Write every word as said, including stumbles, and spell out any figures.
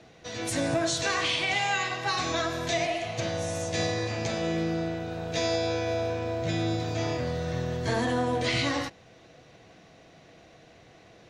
To brush my hair up on my face, I don't have